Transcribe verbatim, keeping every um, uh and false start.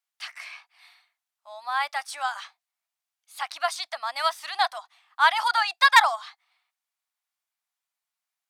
ったく、お前たちは先走った真似はするなとあれほど言っただろう。